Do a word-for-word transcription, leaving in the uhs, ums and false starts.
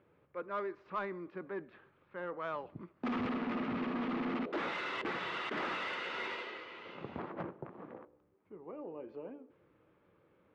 But now it's time to bid farewell. Farewell, Isaiah.